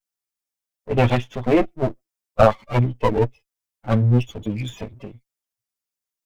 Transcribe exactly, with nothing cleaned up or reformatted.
Elle est restaurée par Ali Khaled, un ministre de Youssef Dey.